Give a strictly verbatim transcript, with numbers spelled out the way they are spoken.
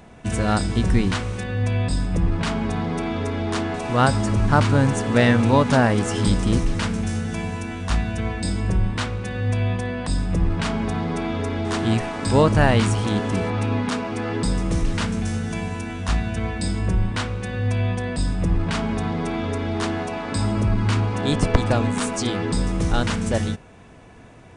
率は低い。What happens when water is heated? イフ water is heated. It becomes steam and the